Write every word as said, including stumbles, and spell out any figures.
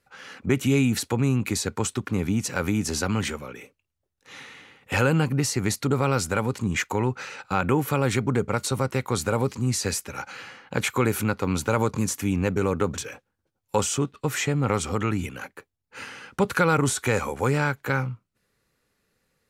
byť její vzpomínky se postupně víc a víc zamlžovaly. Helena kdysi vystudovala zdravotní školu a doufala, že bude pracovat jako zdravotní sestra, ačkoliv na tom zdravotnictví nebylo dobře. Osud ovšem rozhodl jinak. Potkala ruského vojáka